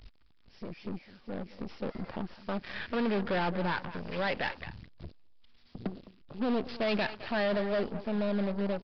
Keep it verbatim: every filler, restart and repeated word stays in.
See if she loves the certain pacifying. I'm going to go grab that. I'll be right back. When it's they got tired of waiting for Mom and the little